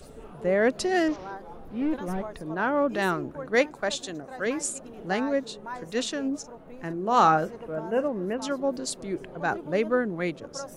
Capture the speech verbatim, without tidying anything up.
There it is. You'd like to narrow down the great question of race, language, traditions, and laws to a little miserable dispute about labor and wages.